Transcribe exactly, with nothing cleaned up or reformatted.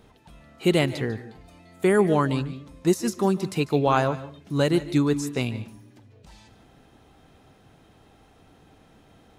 Hit enter. Fair warning, this is going to take a while, let it do its thing.